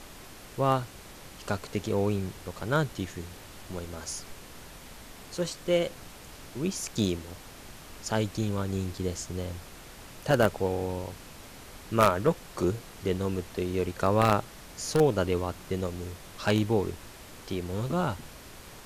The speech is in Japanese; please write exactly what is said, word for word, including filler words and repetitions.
は比較的多いのかなっていうふうに思います。そしてウイスキーも最近は人気ですね。ただこうまあロックで飲むというよりかはソーダで割って飲むハイボールっていうものが